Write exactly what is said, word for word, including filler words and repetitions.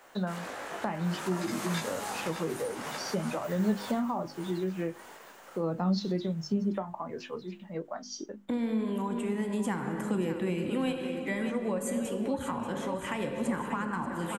是能反映出一定的社会的现状，人的偏好其实就是和当时的这种经济状况有时候就是很有关系的。嗯，我觉得你讲的特别对，因为人如果心情不好的时候，他也不想花脑子